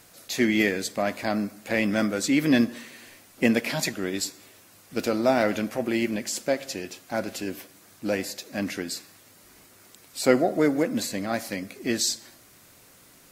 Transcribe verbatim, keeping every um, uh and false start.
two years by campaign members, even in, in the categories that allowed and probably even expected additive-laced entries. So what we're witnessing, I think, is